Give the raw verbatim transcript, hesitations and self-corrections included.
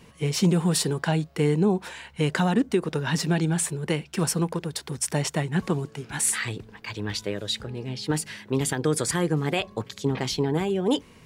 診療報酬の改定の変わるということが始まりますので、今日はそのことをちょっとお伝えしたいなと思っています。はい、わかりました。よろしくお願いします。皆さんどうぞ最後までお聞き逃しのないように。